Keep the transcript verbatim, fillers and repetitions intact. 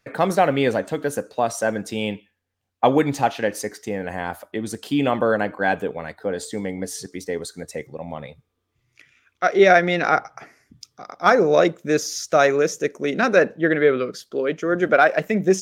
it comes down to me is I took this at plus seventeen. I wouldn't touch it at sixteen and a half. It was a key number, and I grabbed it when I could, assuming Mississippi State was going to take a little money. Uh, yeah, I mean, I I like this stylistically. Not that you're going to be able to exploit Georgia, but I, I think this